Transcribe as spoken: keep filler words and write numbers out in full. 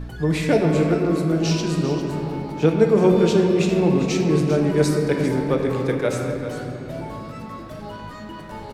Był świadom, że będąc mężczyzną, żadnego wyobrażenia mieć nie mogło, czym jest dla niewiasty taki wypadek i taka strata.